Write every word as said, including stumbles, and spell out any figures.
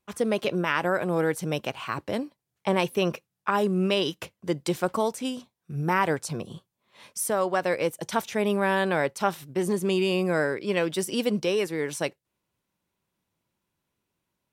have to make it matter in order to make it happen. And I think I make the difficulty matter to me. So whether it's a tough training run or a tough business meeting or, you know, just even days where you're just like,